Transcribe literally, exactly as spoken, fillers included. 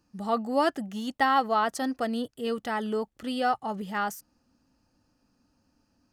भगवद् गीता वाचन पनि एउटा लोकप्रिय अभ्यास।